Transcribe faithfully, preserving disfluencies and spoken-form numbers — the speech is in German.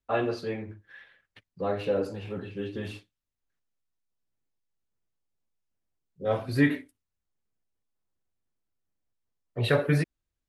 ein, deswegen sage ich ja, ist nicht wirklich wichtig. Ja, Physik. Ich habe Physik